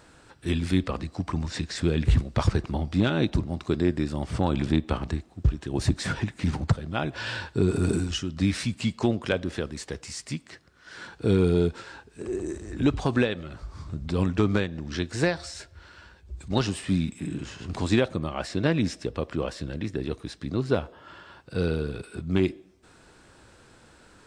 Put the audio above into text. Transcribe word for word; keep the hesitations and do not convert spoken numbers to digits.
élevés par des couples homosexuels qui vont parfaitement bien, et tout le monde connaît des enfants élevés par des couples hétérosexuels qui vont très mal. Euh, je défie quiconque là de faire des statistiques. Euh, le problème dans le domaine où j'exerce, moi je suis, je me considère comme un rationaliste. Il n'y a pas plus rationaliste d'ailleurs que Spinoza. Euh, mais